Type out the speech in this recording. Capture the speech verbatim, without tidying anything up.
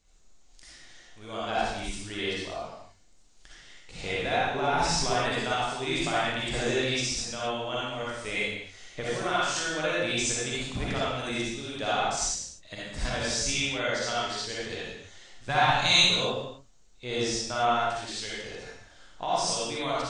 We want that to be three as well. Okay, that last line is not fully defined because it needs to know one more thing. If we're not sure what it means, then we can click on one of these blue dots and kind of see where it's not restricted. That angle is not restricted. Also, we want to